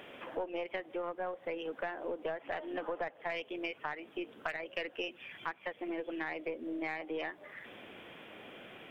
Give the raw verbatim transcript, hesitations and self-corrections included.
वो मेरे साथ जो होगा वो सही होगा। वो जज साहब ने बहुत अच्छा है कि मैं सारी चीज पढ़ाई करके अच्छा से मेरे को न्याय न्याय दिया।